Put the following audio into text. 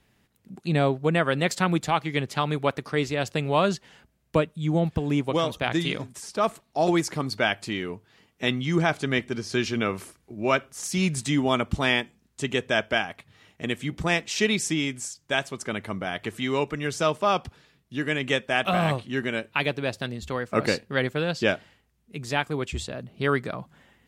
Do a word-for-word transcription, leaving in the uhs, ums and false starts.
you know, whenever. Next time we talk, you're going to tell me what the crazy-ass thing was, but you won't believe what well, comes back the to you. Stuff always comes back to you, and you have to make the decision of what seeds do you want to plant to get that back. And if you plant shitty seeds, that's what's going to come back. If you open yourself up, you're going to get that oh, back. You're going to. I got the best ending story for okay. us. You ready for this? Yeah. Exactly what you said. Here we go.